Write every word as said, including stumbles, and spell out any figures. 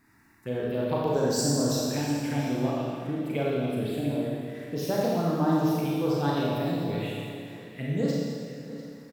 There, there are a couple that are similar, so I'm kind of trying to group together the ones that are similar. The second one reminds us the eagle is not yet vanquished. And this